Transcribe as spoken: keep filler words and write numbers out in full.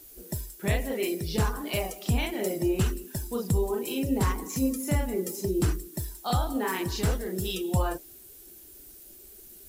President John F. Kennedy was born in nineteen seventeen. Of nine children, he was